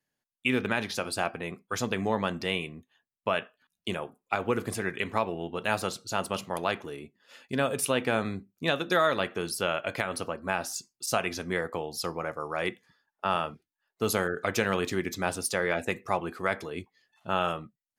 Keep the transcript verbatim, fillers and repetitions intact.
either the magic stuff is happening or something more mundane, but, you know, I would have considered improbable, but now it sounds much more likely. You know, it's like, um, you know, there are like those uh, accounts of like mass sightings of miracles or whatever, right? Um, those are, are generally attributed to mass hysteria, I think probably correctly. Um,